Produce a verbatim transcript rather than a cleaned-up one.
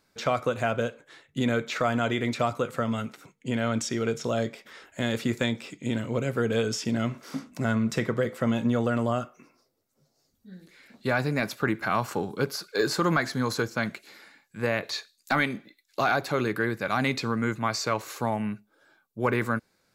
chocolate habit, you know, try not eating chocolate for a month, you know, and see what it's like. And if you think, you know, whatever it is, you know, um, take a break from it and you'll learn a lot. Yeah, I think that's pretty powerful. It's It sort of makes me also think that, I mean, I, I totally agree with that. I need to remove myself from whatever